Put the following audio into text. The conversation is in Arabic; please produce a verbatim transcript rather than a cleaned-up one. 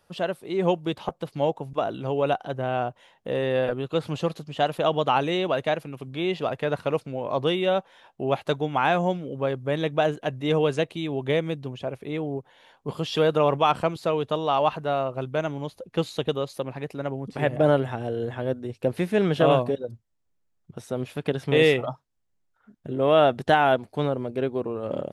مش عارف ايه، هوب بيتحط في موقف بقى اللي هو لا ده آه، قسم شرطة مش عارف ايه قبض عليه، وبعد كده عرف انه في الجيش، وبعد كده دخلوه في م- قضية واحتاجوه معاهم، وبيبين لك بقى قد ايه هو ذكي وجامد ومش عارف ايه و... ويخش بقى يضرب أربعة خمسة ويطلع واحدة غلبانة من وسط قصة كده اصلا، من الحاجات اللي انا بموت فيها بحب يعني. انا الح... الحاجات دي. كان في فيلم شبه اه. كده بس انا مش فاكر اسمه ايه ايه. الصراحه، اللي هو بتاع كونر ماجريجور.